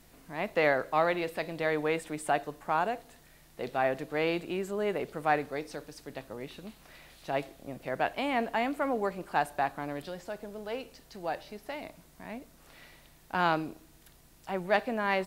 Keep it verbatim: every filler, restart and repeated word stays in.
right? They're already a secondary waste recycled product. They biodegrade easily. They provide a great surface for decoration, which I you know, care about. And I am from a working class background originally, so I can relate to what she's saying, right? Um, I recognize